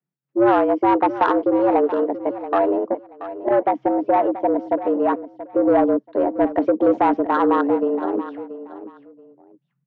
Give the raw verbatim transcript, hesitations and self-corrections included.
Joo, ja se on tässä ainakin mielenkiintoista, että voi niinku löytää semmoisia itselle sopivia hyviä juttuja, jotka sitten lisää sitä omaa hyvinvointia.